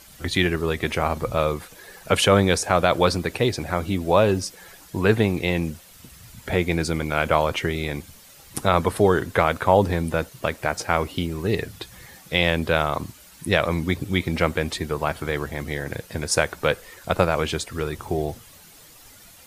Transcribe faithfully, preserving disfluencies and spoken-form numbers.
because you did a really good job of of showing us how that wasn't the case and how he was living in paganism and idolatry, and uh, before God called him, that like that's how he lived. And um, yeah, and we we can jump into the life of Abraham here in a, in a sec, but I thought that was just really cool.